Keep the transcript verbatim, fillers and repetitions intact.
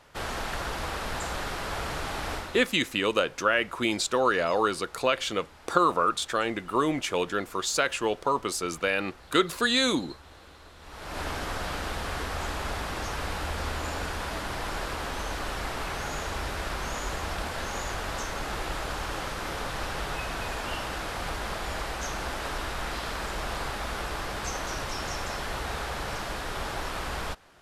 If you feel that Drag Queen Story Hour is a collection of perverts trying to groom children for sexual purposes, then good for you!